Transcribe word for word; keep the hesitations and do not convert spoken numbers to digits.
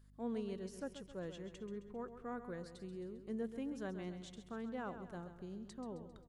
Only it is such a pleasure to report progress to you in the things I manage to find out without being told.